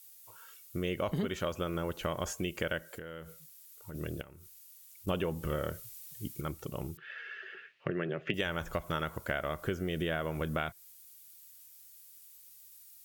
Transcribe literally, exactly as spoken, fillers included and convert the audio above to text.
még akkor uh-huh. is az lenne, hogyha a sneakerek, hogy mondjam, nagyobb, nem tudom, hogy mondjam, figyelmet kapnának akár a közmédiában, vagy bár